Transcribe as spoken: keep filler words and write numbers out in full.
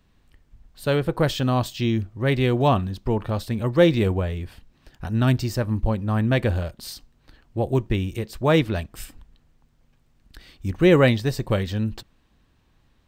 So if a question asked you, Radio one is broadcasting a radio wave at ninety-seven point nine megahertz, what would be its wavelength? You'd rearrange this equation